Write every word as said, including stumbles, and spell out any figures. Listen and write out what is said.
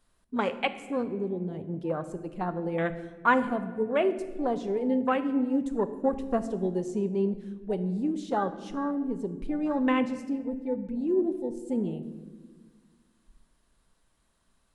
"My excellent little nightingale," said the Cavalier, "I have great pleasure in inviting you to a court festival this evening, when you shall charm His Imperial Majesty with your beautiful singing."